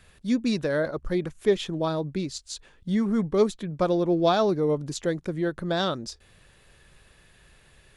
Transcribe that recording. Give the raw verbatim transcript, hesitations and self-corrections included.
You be there, a prey to fish and wild beasts, you who boasted but a little while ago of the strength of your commands.